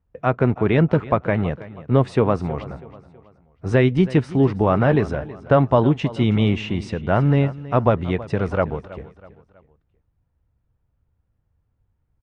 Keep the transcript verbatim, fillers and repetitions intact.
О конкурентах пока нет, но все возможно. Зайдите в службу анализа, там получите имеющиеся данные об объекте разработки.